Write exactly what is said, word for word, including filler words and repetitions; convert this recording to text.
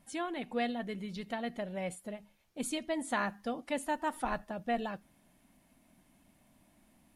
è quella del digitale terrestre e si è pensato che è stata fatta per la